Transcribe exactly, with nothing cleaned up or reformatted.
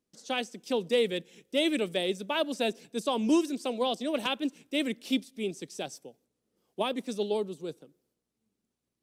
tries to kill David. David evades. The Bible says that Saul moves him somewhere else. You know what happens? David keeps being successful. Why? Because the Lord was with him.